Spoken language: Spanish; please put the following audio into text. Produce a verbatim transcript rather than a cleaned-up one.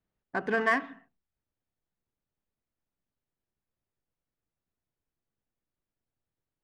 ¿A tronar?